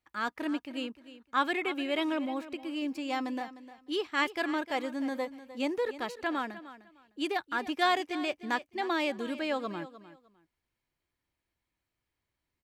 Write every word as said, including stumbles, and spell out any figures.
ആക്രമിക്കുകയും അവരുടെ വിവരങ്ങൾ മോഷ്ടിക്കുകയും ചെയ്യാമെന്ന് ഈ ഹാക്കർമാർ കരുതുന്നത് എന്തൊരു കഷ്ടമാണ്! ഇത് അധികാരത്തിന്റെ നഗ്നമായ ദുരുപയോഗമാണ്.